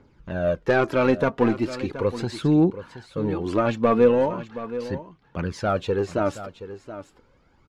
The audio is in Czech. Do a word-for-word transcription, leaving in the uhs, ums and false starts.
Teatralita politických procesů, to mě zvlášť bavilo, asi padesát šedesát